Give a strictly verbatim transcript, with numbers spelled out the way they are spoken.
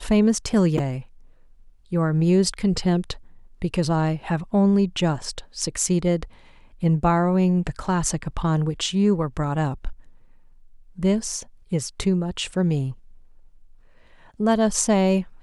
famous Tillier, your amused contempt because I have only just succeeded in borrowing the classic upon which you were brought up. This is too much for me. Let us say